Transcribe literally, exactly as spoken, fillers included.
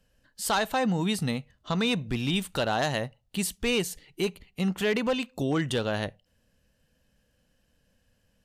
Sci-fi movies ने हमें ये बिलीव कराया है कि स्पेस एक इनक्रेडिबली कोल्ड जगह है।